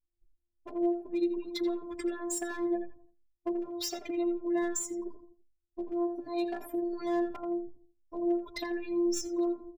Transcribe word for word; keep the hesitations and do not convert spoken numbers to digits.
Okubiri kuyitibwa mutulansanya, okwokusatu emugulansigo, okwokunaye kafuumulampawu, okwokutaano emuzigo,